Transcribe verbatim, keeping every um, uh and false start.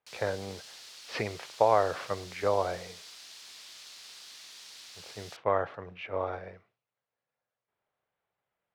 can seem far from joy, can seem far from joy.